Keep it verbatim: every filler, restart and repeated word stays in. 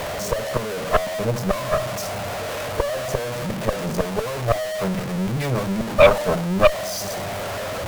separate offense bonds. God says, because the Lord hath forgiven you, you also must.